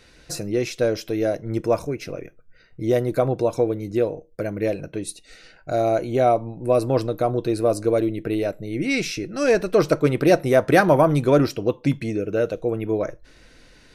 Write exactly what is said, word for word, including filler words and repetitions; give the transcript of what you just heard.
Я считаю, что я неплохой человек. Я никому плохого не делал, прям реально. То есть я, возможно, кому-то из вас говорю неприятные вещи, но это тоже такое неприятное. Я прямо вам не говорю, что вот ты пидор, да, такого не бывает.